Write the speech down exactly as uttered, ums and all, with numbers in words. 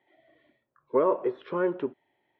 Well, it's trying to